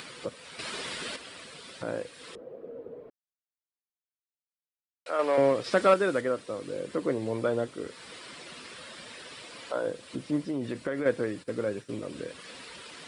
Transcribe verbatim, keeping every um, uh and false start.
はい。あの、下から出るだけだったので、特に問題なく、はい。いちにちにじゅっかいぐらいトイレ行ったぐらいで済んだんで。